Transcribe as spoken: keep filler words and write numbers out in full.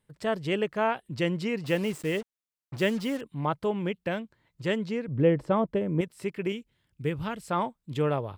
ᱡᱮᱞᱮᱠᱟ ᱡᱚᱧᱡᱤᱨ ᱡᱟᱱᱤ ᱥᱮ ᱡᱚᱧᱡᱤᱨ ᱢᱟᱛᱚᱢ ᱢᱤᱫᱴᱟᱝ ᱡᱚᱧᱡᱤᱨ ᱵᱞᱮᱰ ᱥᱟᱣᱛᱮ ᱢᱤᱫ ᱥᱤᱠᱲᱤ ᱵᱮᱵᱷᱟᱨ ᱥᱟᱣ ᱡᱚᱲᱟᱣᱟ ᱾